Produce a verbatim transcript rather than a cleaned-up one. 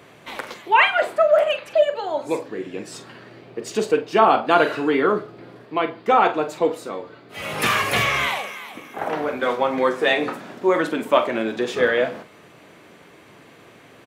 Why am I still waiting tables? Look, Radiance, it's just a job, not a career. My God, let's hope so. Oh, and uh, one more thing. Whoever's been fucking in the dish area,